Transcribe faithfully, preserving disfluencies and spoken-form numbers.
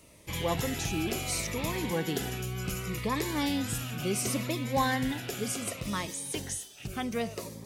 Welcome to Storyworthy. You guys, this is a big one. This is my six hundredth